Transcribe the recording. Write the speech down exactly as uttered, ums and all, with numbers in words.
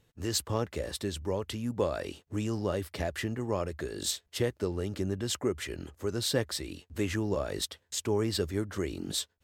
This podcast is brought to you by Real Life Captioned Eroticas. Check the link in the description for the sexy, visualized stories of your dreams.